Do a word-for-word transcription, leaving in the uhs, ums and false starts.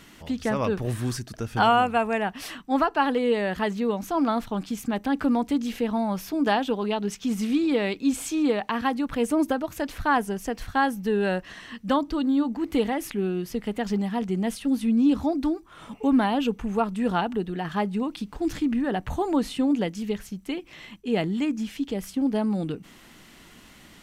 Pique ça un va, peu. Pour vous, c'est tout à fait normal. Ah, bah voilà. On va parler euh, radio ensemble, hein, Francky, ce matin, commenter différents euh, sondages au regard de ce qui se vit euh, ici euh, à Radio Présence. D'abord, cette phrase, cette phrase de, euh, d'Antonio Guterres, le secrétaire général des Nations Unies. Rendons hommage au pouvoir durable de la radio qui contribue à la promotion de la diversité et à l'édification d'un monde